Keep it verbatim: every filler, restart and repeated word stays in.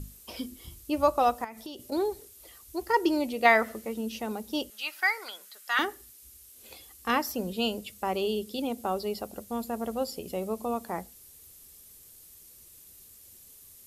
E vou colocar aqui um, um cabinho de garfo, que a gente chama aqui de fermento, tá? Assim, gente, parei aqui, né? Pausei só pra mostrar pra vocês. Aí, eu vou colocar